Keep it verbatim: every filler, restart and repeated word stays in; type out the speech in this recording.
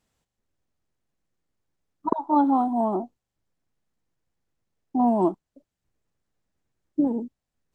はいはいはいはい。はい。うん。